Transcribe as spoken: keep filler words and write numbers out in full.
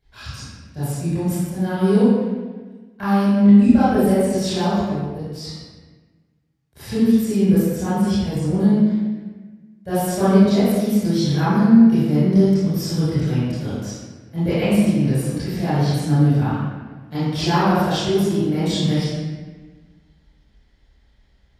Das Übungsszenario: ein überbesetztes Schlauchboot mit fünfzehn bis zwanzig Personen, das von den Jetskis durch Rammen gewendet und zurückgedrängt wird. Ein beängstigendes und gefährliches Manöver. Ein klarer Verstoß gegen Menschenrechte